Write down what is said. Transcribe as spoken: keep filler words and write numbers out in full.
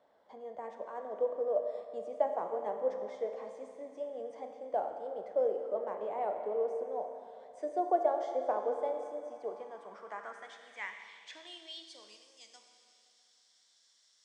餐厅的大厨阿诺多克勒，以及在法国南部城市卡西斯经营餐厅的迪米特里和玛丽埃尔德罗斯诺。此次获奖使法国三星级酒店的总数达到三十一家，成立于一九零零年的。